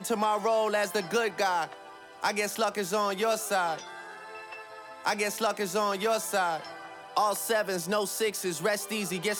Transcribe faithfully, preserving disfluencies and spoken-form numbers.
To my role as the good guy, I guess luck is on your side. I guess luck is on your side. All sevens, no sixes, rest easy, get